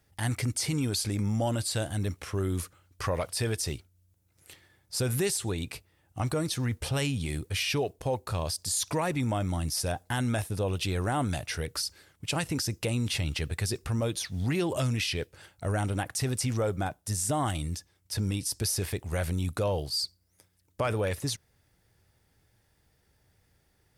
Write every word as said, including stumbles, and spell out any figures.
and continuously monitor and improve productivity. So this week, I'm going to replay you a short podcast describing my mindset and methodology around metrics, which I think is a game changer because it promotes real ownership around an activity roadmap designed to meet specific revenue goals. By the way, if this